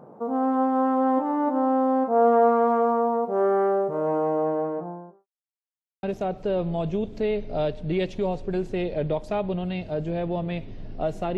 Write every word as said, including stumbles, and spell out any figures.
हमारे साथ मौजूद थे डीएचक्यू हॉस्पिटल से डॉक्टर साहब, उन्होंने जो है वो हमें सारी